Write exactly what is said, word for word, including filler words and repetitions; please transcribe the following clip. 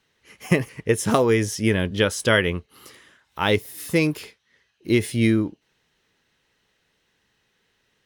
It's always, you know, just starting. I think if you